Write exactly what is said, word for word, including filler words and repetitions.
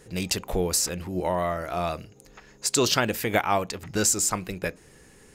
native course and who are um, still trying to figure out if this is something that